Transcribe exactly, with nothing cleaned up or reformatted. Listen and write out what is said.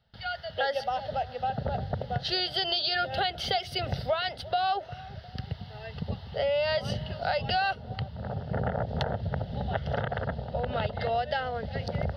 Get back a bit, get back a bit, get back. Choosing the Euro twenty sixteen France ball. There he is. Right, go. Oh my god, Alan.